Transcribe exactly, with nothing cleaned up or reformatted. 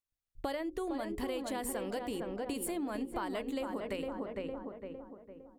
परंतु मंथरेच्या संगतीत तिचे मन पालटले होते.